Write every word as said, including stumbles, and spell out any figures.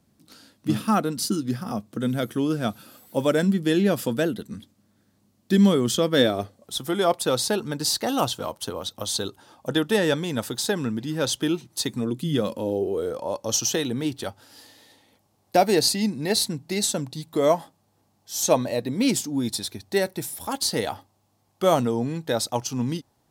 Vi har den tid, vi har på den her klode her, og hvordan vi vælger at forvalte den, det må jo så være selvfølgelig op til os selv, men det skal også være op til os, os selv. Og det er jo der, jeg mener, for eksempel med de her spilteknologier og, og, og sociale medier, der vil jeg sige, næsten det, som de gør, som er det mest uetiske, det er, at det fratager børn og unge deres autonomi.